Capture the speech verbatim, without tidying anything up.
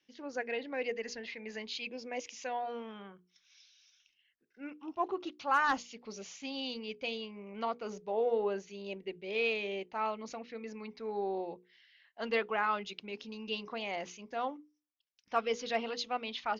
títulos, a grande maioria deles são de filmes antigos, mas que são um pouco que clássicos, assim, e tem notas boas em I M D B e tal, não são filmes muito underground, que meio que ninguém conhece, então talvez seja relativamente fácil